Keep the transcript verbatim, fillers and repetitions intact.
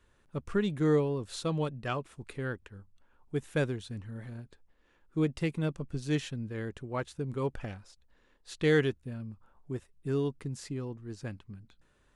a pretty girl of somewhat doubtful character, with feathers in her hat, who had taken up a position there to watch them go past, stared at them with ill-concealed resentment.